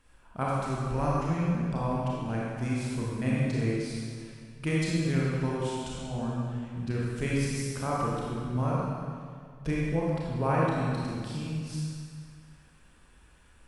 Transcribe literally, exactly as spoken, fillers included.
After blundering about like this for many days, getting their clothes torn and their faces covered with mud, they walked right into the king's